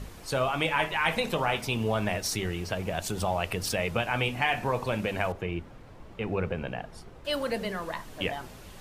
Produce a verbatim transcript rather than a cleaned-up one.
So, I mean, I, I think the right team won that series, I guess, is all I could say. But, I mean, had Brooklyn been healthy, it would have been the Nets. It would have been a wrap for yeah. them.